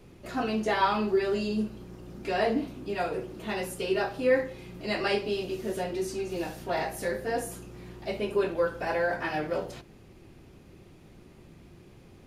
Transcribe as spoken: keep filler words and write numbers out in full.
coming down really good. You know, it kind of stayed up here, and it might be because I'm just using a flat surface. I think it would work better on a real